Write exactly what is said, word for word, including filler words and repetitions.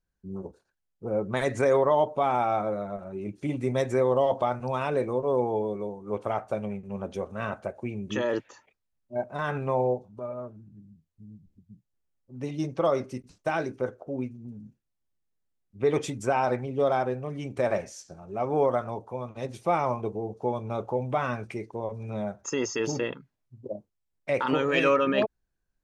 eh, mezza Europa, eh, il P I L di mezza Europa annuale, loro lo, lo trattano in una giornata, quindi Certo. eh, hanno eh, degli introiti tali per cui velocizzare, migliorare non gli interessa. Lavorano con hedge fund, con, con- con banche, con eh, Sì, sì, sì. tutti. Ecco, Hanno quei e loro